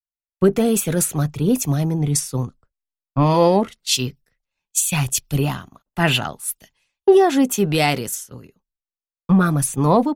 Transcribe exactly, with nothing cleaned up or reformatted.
пытаясь рассмотреть мамин рисунок. «Мурчик, сядь прямо, пожалуйста, я же тебя рисую». Мама снова